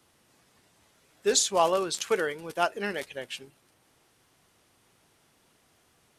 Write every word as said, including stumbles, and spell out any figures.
This swallow is twittering without internet connection.